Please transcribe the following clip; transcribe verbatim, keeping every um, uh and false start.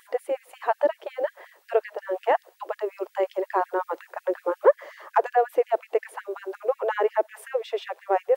අටසිය විසිහතර කියන දුරකථන අංකයත් ඔබට විවෘතයි කියන කාරණාව මතක් කරන ගමන්ම අද දවසේදී අපිත් එක්ක සම්බන්ධ වුණු නාරි හා ප්‍රසව විශේෂඥ වෛද්‍ය